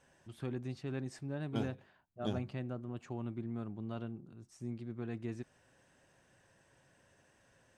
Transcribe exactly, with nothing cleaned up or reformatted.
Bu söylediğin şeylerin isimlerine bile Evet. ya ben Evet. kendi adıma çoğunu bilmiyorum. Bunların sizin gibi böyle gezip